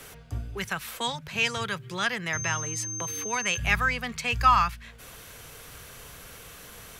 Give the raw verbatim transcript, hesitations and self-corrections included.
with a full payload of blood in their bellies before they ever even take off,